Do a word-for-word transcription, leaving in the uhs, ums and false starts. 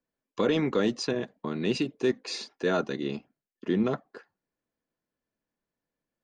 Parim kaitse on esiteks teadagi rünnak.